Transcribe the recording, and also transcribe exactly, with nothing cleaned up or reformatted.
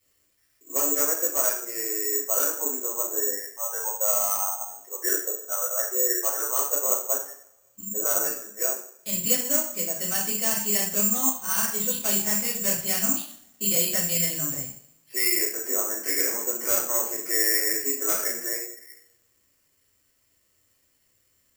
Básicamente para que para dar un poquito más de, más de voz a nuestro abierto, la verdad que para que lo conozca toda España, mm. es la intención. Entiendo que la temática gira en torno a esos paisajes bercianos y de ahí también el nombre. Sí, efectivamente, queremos centrarnos en que, sí, que la gente